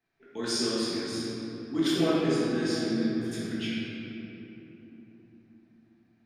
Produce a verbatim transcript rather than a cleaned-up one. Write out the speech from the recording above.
or Celsius? Which one is the best unit of temperature?